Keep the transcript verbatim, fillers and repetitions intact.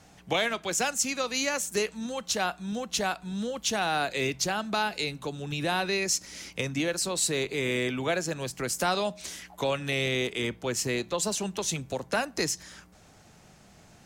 Bueno, pues han sido días de mucha, mucha, mucha eh, chamba en comunidades, en diversos eh, eh, lugares de nuestro estado, con eh, eh, pues eh, dos asuntos importantes.